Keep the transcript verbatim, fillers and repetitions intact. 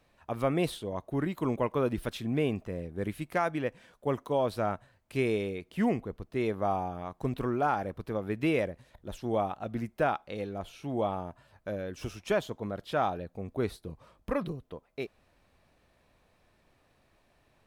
aveva messo a curriculum qualcosa di facilmente verificabile, qualcosa che chiunque poteva controllare, poteva vedere la sua abilità e la sua, eh, il suo successo commerciale con questo prodotto. E